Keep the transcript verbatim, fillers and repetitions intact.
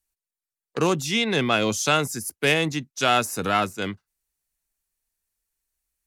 Rodziny mają szansę spędzić czas razem.